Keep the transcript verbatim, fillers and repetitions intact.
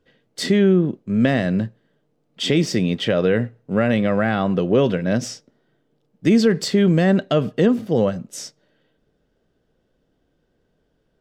two men chasing each other, running around the wilderness. These are two men of influence.